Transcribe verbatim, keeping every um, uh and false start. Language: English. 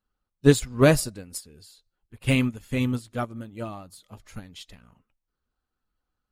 This residences became the famous government yards of Trenchtown.